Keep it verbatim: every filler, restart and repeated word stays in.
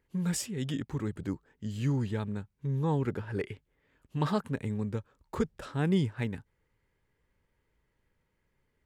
ꯉꯁꯤ ꯑꯩꯒꯤ ꯏꯄꯨꯔꯣꯏꯕꯗꯨ ꯌꯨ ꯌꯥꯝꯅ ꯉꯥꯎꯔꯒ ꯍꯜꯂꯛꯑꯦ꯫ ꯃꯍꯥꯛꯅ ꯑꯩꯉꯣꯟꯗ ꯈꯨꯠ ꯊꯥꯅꯤ ꯍꯥꯏꯅ